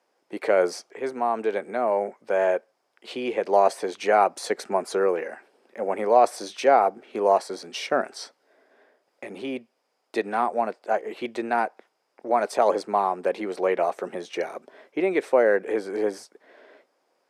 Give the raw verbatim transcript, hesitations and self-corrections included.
because his mom didn't know that he had lost his job six months earlier. And when he lost his job, he lost his insurance. And he did not want to, uh, he did not want to tell his mom that he was laid off from his job. He didn't get fired. His, his,